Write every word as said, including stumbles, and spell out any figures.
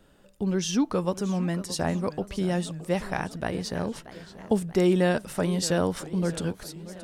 onderzoeken wat de momenten zijn waarop je juist weggaat bij jezelf of delen van jezelf onderdrukt.